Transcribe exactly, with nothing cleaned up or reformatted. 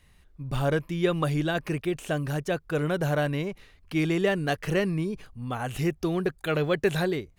भारतीय महिला क्रिकेट संघाच्या कर्णधाराने केलेल्या नखऱ्यांनी माझे तोंड कडवट झाले.